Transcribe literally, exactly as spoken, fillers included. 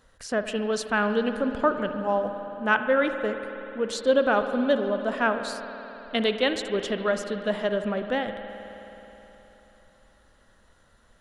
Exception was found in a compartment wall, not very thick, which stood about the middle of the house, and against which had rested the head of my bed.